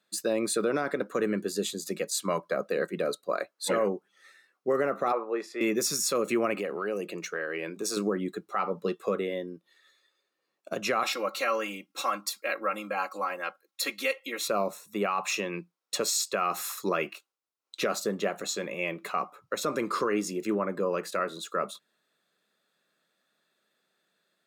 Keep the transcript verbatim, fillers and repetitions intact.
things. So they're not going to put him in positions to get smoked out there if he does play. So yeah. we're going to probably see this is so if you want to get really contrarian, this is where you could probably put in a Joshua Kelly punt at running back lineup to get yourself the option to stuff like Justin Jefferson and Kupp or something crazy if you want to go like stars and scrubs.